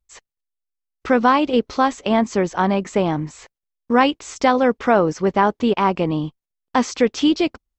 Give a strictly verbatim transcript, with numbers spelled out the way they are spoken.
Provide A-plus answers on exams. Write stellar prose without the agony. A strategic